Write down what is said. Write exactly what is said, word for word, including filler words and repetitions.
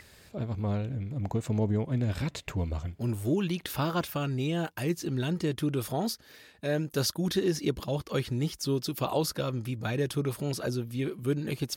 einfach mal im, am Golf von Morbihan eine Radtour machen. Und wo liegt Fahrradfahren näher als im Land der Tour de France? Ähm, das Gute ist, ihr braucht euch nicht so zu verausgaben wie bei der Tour de France. Also wir würden euch jetzt